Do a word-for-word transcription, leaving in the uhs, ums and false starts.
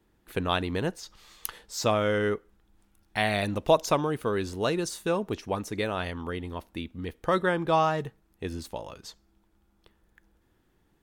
for ninety minutes. So, and the plot summary for his latest film, which once again I am reading off the Myth Program Guide, is as follows.